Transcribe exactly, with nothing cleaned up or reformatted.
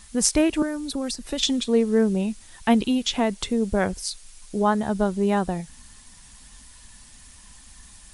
The staterooms were sufficiently roomy, and each had two berths, one above the other.